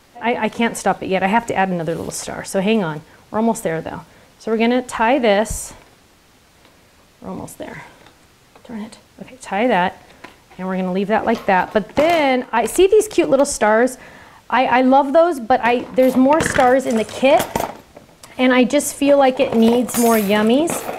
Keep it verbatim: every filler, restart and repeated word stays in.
I, I can't stop it yet. I have to add another little star. So hang on. We're almost there though. So we're gonna tie this. We're almost there. Darn it. Okay, tie that. And we're gonna leave that like that. But then, I see these cute little stars. I, I love those, but I there's more stars in the kit. And I just feel like it needs more yummies.